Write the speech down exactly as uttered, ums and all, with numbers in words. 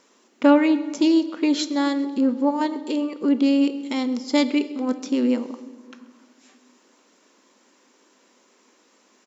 Dorothy Krishnan, Yvonne Ng Uhde, and Cedric Monteiro.